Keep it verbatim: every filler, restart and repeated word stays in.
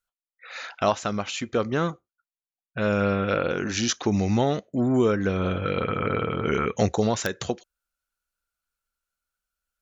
Alors ça marche super bien euh, jusqu'au moment où euh, le, on commence à être trop